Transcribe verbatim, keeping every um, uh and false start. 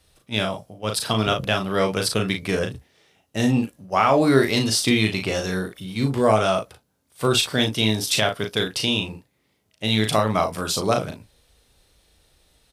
you know, what's coming up down the road, but it's going to be good. And while we were in the studio together, you brought up First Corinthians chapter thirteen, and you were talking about verse eleven.